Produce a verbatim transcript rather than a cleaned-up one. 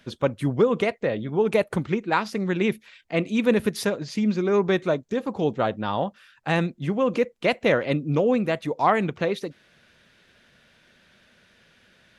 but you will get there. You will get complete lasting relief. And even if it so, seems a little bit like difficult right now, um, you will get, get there. And knowing that you are in the place that